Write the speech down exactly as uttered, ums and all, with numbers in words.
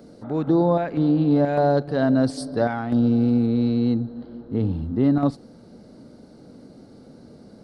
نعبد وإياك نستعين اهدنا